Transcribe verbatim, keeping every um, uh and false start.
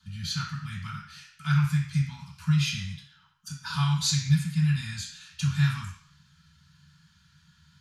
you separately, but I don't think people appreciate how significant it is to have a